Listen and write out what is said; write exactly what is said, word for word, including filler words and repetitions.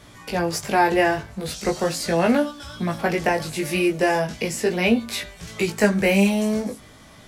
que a Austrália nos proporciona, uma qualidade de vida excelente e também